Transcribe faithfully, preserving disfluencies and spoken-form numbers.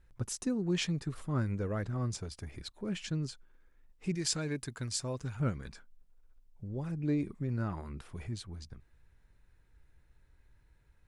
But still wishing to find the right answers to his questions, he decided to consult a hermit, widely renowned for his wisdom.